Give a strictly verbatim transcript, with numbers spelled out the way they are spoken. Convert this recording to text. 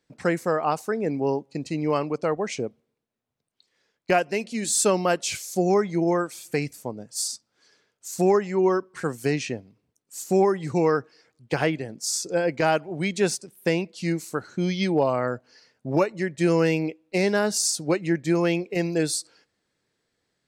pray for our offering, and we'll continue on with our worship. God, thank you so much for your faithfulness, for your provision, for your guidance. Uh, God, we just thank you for who you are, what you're doing in us, what you're doing in this